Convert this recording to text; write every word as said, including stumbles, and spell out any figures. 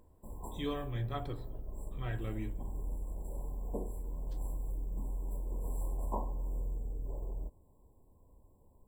You are my daughter, and I love you.